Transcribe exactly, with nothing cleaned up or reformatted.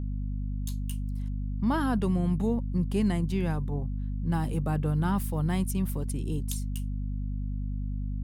Mahadum mbụ nke Naịjirịa bụ na Ibadan n'afọ nineteen forty-eight.